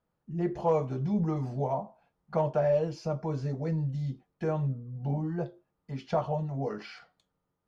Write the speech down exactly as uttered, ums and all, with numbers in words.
L'épreuve de double voit quant à elle s'imposer Wendy Turnbull et Sharon Walsh.